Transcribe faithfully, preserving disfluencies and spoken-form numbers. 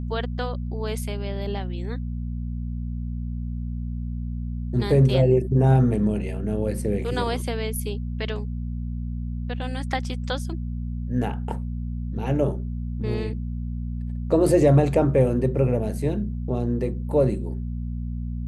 puerto U S B de la vida? Un No pendrive entiendo. es una memoria, una U S B que se Una llama. U S B sí, pero, pero no está chistoso. No, malo. Muy. Mm, ¿Cómo se llama el campeón de programación? Juan de Código.